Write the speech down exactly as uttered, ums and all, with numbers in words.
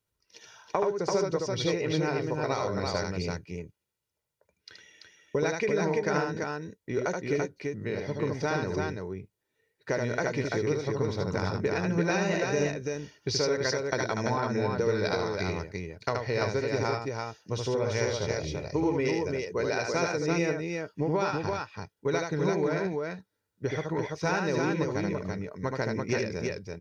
أو التصدق بشيء منها الفقراء والمساكين. ولكنه كان يؤكد بحكم ثانوي، كان يؤكد في ضد حكم صدام بأنه لا يأذن بسرقة الأموال من الدولة العراقية أو حيازتها بصورة غير شرعية. هو ميأذن ولا أساسا هي مباحة، ولكن هو بحكم ثانوي ما كان يأذن.